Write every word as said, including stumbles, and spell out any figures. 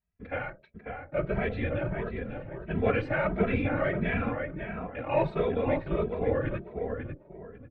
impact of the I G N F and what is happening right now, right now, and also what we can look forward